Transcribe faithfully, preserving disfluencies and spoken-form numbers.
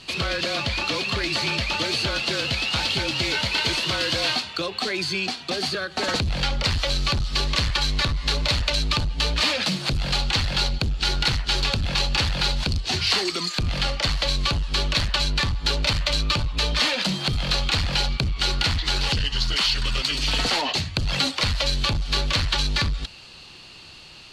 Murder, go crazy, berserker. I killed it, it's murder. Go crazy, berserker. Yeah. Show them. Yeah. Change the station with a new uh.